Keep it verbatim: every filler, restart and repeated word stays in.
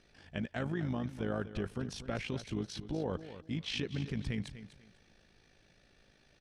And every month there are different specials to explore. Each shipment contains